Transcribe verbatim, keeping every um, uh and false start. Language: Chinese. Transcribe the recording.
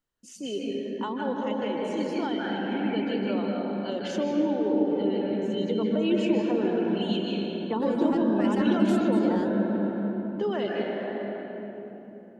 器，然后还得计算一日的这个，呃，收入，呃，以及这个杯数，还有盈利，然后对，最后就还得你拿着钥卖下你的匙锁门。钱。对。